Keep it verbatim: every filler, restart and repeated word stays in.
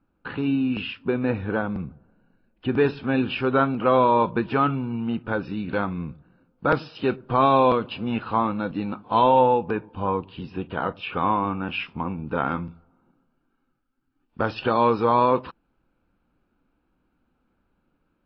خویش به مهرم که بسمل شدن را به جان میپذیرم. بس که پاک میخواند این آب پاکیزه که عطشانش ماندم. بس که آزاد